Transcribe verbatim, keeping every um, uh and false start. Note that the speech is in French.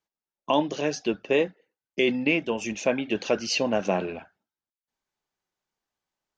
Andrés de Pey est né dans une famille de tradition navale.